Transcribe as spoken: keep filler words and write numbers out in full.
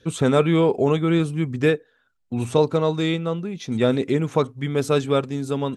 Bu senaryo ona göre yazılıyor. Bir de ulusal kanalda yayınlandığı için yani en ufak bir mesaj verdiğin zaman